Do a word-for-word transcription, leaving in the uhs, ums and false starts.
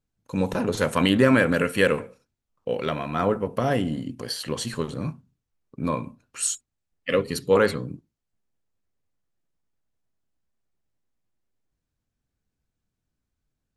como tal, o sea, familia me, me refiero, o la mamá o el papá y pues los hijos, ¿no? No, pues, creo que es por eso.